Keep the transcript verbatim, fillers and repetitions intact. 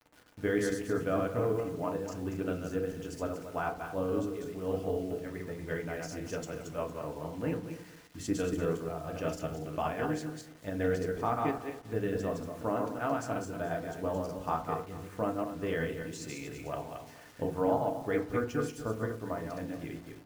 Very secure Velcro. If you wanted to leave it unzipped and just let the flap close, it will hold everything very nicely, just like the Velcro only. You see those are uh, adjustable dividers, and there is a pocket that is on the front outside of the bag, as well as a pocket in front up there that you see as well. Overall, great purchase, perfect for my intended use.